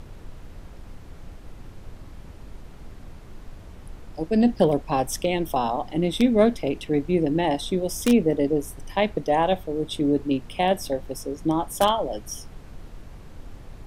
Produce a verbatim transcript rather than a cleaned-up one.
Open the PillarPod scan file, and as you rotate to review the mesh, you will see that it is the type of data for which you would need C A D surfaces, not solids.